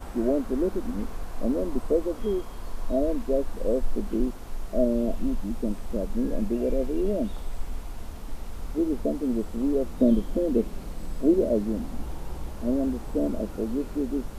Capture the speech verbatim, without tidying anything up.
You want to look at me, and then because of this, I am just off to do, uh, you can stop me and do whatever you want. This is something that we have to understand, that we are human. I understand, I forgive you this.